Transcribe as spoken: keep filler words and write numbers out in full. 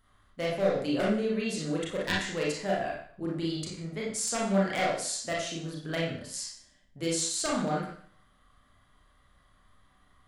Therefore, the only reason which could actuate her would be to convince someone else that she was blameless. This someone